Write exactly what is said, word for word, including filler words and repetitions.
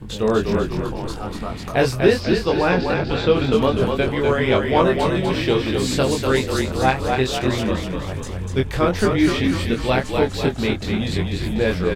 Storage. As this is the last episode in the month of February, I wanted to do a show that celebrates Black History Month. The contributions that Black folks have made to music is immeasurable.